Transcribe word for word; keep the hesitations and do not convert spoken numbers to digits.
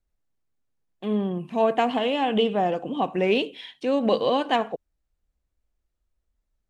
Ừm, thôi tao thấy, a, đi về là cũng hợp lý, chứ bữa tao cũng